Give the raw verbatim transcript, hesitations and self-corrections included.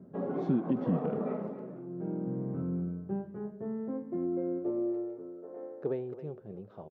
是一体的。各位听众朋友您好，